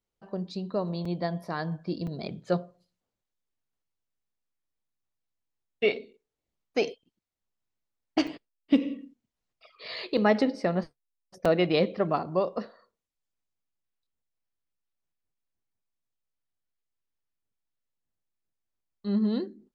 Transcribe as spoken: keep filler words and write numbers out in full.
con cinque omini danzanti in mezzo. Sì, sì. Immagino che sia una storia dietro, ma boh. Mhm.